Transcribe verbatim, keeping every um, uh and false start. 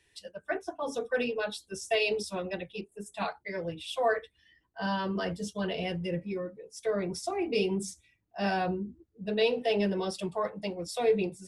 The principles are pretty much the same, so I'm going to keep this talk fairly short. Um, I just want to add that if you're storing soybeans, um, the main thing and the most important thing with soybeans is